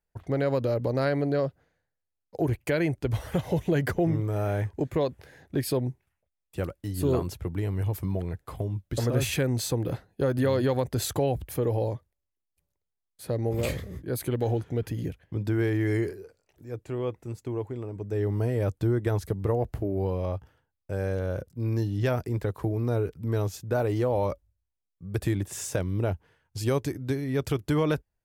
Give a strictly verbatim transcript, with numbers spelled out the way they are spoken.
Men jag var där bara, nej men jag orkar inte bara hålla igång nej. och prata liksom. Jävla ilandsproblem, jag har för många kompisar. Ja, men det känns som det. Jag, jag, jag var inte skapt för att ha så här många, jag skulle bara hållit med tio. Men du är ju, jag tror att den stora skillnaden på dig och mig är att du är ganska bra på eh, nya interaktioner, medan där är jag betydligt sämre. Alltså jag, du, jag tror att du har lätt